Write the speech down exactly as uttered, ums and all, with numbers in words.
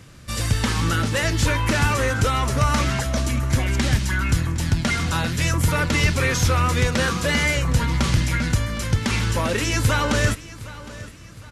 На день чекали довго, а він собі прийшов і не день. Порізали